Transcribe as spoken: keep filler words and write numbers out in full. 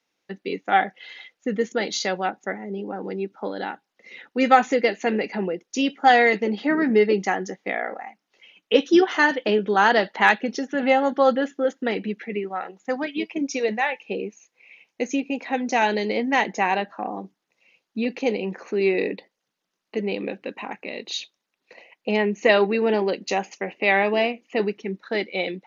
with B S A R. So this might show up for anyone when you pull it up. We've also got some that come with dplyr. Then here we're moving down to Faraway. If you have a lot of packages available, this list might be pretty long. So what you can do in that case is you can come down and in that data call, you can include the name of the package. And so we want to look just for Faraway, so we can put in